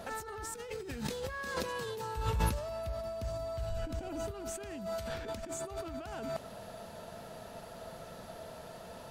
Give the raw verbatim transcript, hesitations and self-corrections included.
That's what I'm saying. That's what I'm saying. It's not a van.